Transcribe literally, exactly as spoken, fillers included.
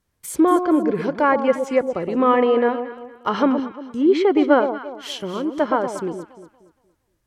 अस्माकं गृहकार्यस्य परिमाणेन अहम् ईषदिव श्रान्तः अस्मि।